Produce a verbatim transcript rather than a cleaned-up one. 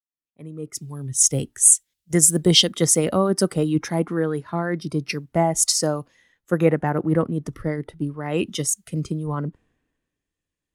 and he makes more mistakes. Does the bishop just say, oh, it's okay, you tried really hard, you did your best, so forget about it, we don't need the prayer to be right, just continue on?